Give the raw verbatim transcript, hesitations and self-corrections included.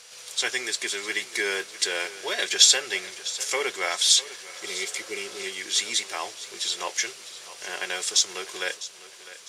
So I think this gives a really good uh, way of just sending photographs. You know, if you want to use EasyPal, which is an option. Uh, I know for some local